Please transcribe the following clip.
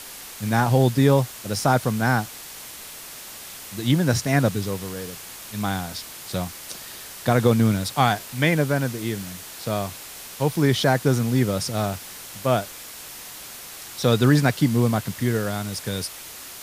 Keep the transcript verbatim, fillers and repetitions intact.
in that whole deal. But aside from that, the, even the stand-up is overrated in my eyes. So, got to go Nunes. All right, main event of the evening. So, hopefully Shaq doesn't leave us. Uh, but, so the reason I keep moving my computer around is because